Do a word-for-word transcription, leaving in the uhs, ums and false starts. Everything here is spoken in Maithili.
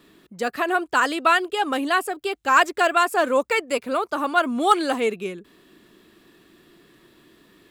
जखन हम तालिबानकेँ महिलासभकेँ काज करबासँ रोकैत देखलहुँ तँ हमर मोन लहरि गेल।